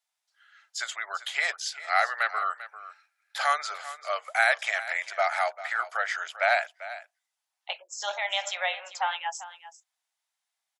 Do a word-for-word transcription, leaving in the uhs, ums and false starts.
since we were kids. I remember tons of, of ad campaigns about how peer pressure is bad. I can still hear Nancy Reagan telling us,